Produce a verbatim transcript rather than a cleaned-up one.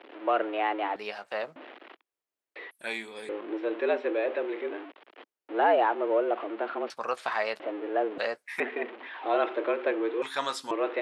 برن يعني عليها، فاهم؟ ايوه ايوه. نزلت لها سباقات قبل كده؟ لا يا عم، بقول لك قمتها خمس مرات في حياتي. الحمد لله. انا افتكرتك بتقول خمس مرات يعني